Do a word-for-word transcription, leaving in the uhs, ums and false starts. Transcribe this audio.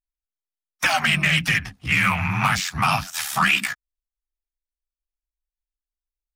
Dominated, you mush-mouthed freak!